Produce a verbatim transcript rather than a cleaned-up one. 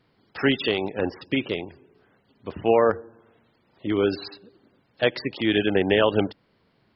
preaching and speaking before he was executed and they nailed him